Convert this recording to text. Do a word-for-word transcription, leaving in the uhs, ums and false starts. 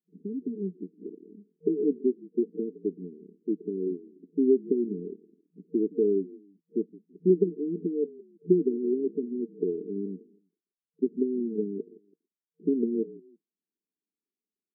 something is just wrong. It, it just disgusted me, because she would say no. She would say, just, she's an adult kid in her life in high school, and just knowing that she knows